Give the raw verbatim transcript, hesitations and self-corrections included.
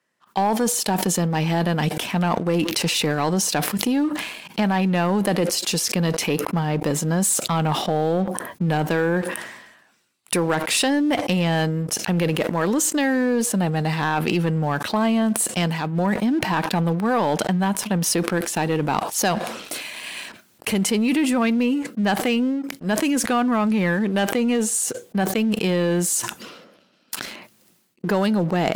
all this stuff is in my head and I cannot wait to share all this stuff with you. And I know that it's just going to take my business on a whole nother direction, and I'm going to get more listeners, and I'm going to have even more clients and have more impact on the world. And that's what I'm super excited about. So continue to join me. Nothing, nothing has gone wrong here. Nothing is, nothing is going away.